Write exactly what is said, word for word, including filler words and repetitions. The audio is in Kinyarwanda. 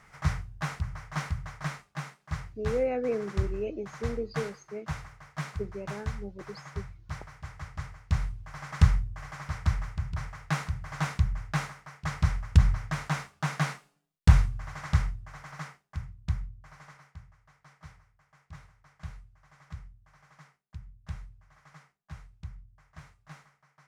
Niyo yabimburiye izindi zose kugera mu Burusiya.